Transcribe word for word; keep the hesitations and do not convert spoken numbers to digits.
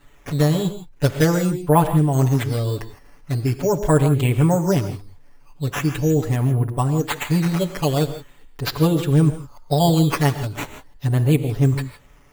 Today, the fairy brought him on his road, and before parting gave him a ring, which she told him would by its changes of color disclose to him all enchantments, and enable him